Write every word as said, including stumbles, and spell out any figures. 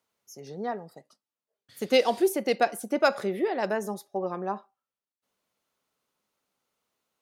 C'est génial, en fait. C'était, en plus, c'était pas, c'était pas prévu à la base dans ce programme-là.